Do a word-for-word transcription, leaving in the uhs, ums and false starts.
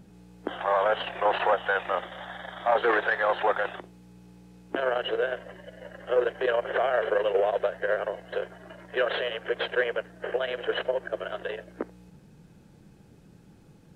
Oh, that's no sweat then. Uh, how's everything else looking? Yeah, roger that. Other than being on fire for a little while back here, I don't, uh, you don't see any big stream of flames or smoke coming out, do you?